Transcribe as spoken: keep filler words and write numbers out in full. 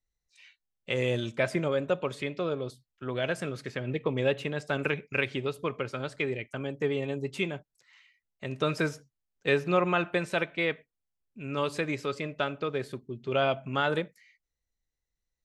El casi noventa por ciento de los lugares en los que se vende comida china están re- regidos por personas que directamente vienen de China. Entonces, es normal pensar que no se disocien tanto de su cultura madre,